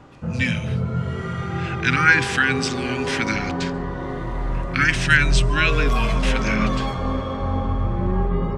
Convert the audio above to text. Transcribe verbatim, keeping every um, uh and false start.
new. And I, friends, long for that. I, friends, really long for that.